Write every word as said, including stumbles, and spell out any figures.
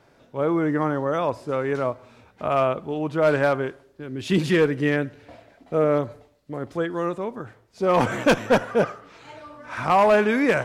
Why would we go anywhere else? So, you know, uh, we'll, we'll try to have it uh, machine jet again. Uh, my plate runneth over. So, hallelujah.